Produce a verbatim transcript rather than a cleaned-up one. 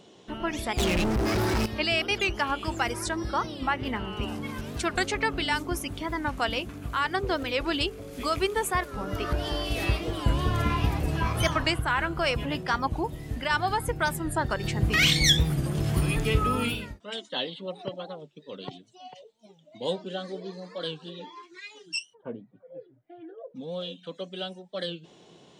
हेले एबे भी काहाकू पारिश्रमिक मागी नाहंती। छोट छोट पिलांकू शिक्षादान कले आनंद मिले बोली गोविंद सार कहते। सेपटे सारंक एभली काम को ग्रामवासी प्रशंसा करिसेंती। चालीस वर्ष पाखापाखि पढ़े बहु पिला भी पढ़े छाड़ी मु छोट पिला पढ़े